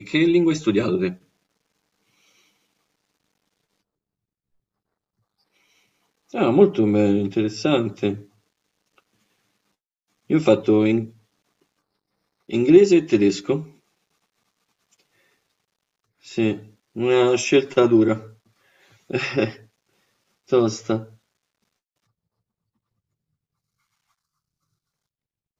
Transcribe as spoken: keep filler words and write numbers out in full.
Che lingua hai studiato te? Ah, molto bello, interessante. Io ho fatto in- inglese e tedesco. Sì, una scelta dura. Tosta.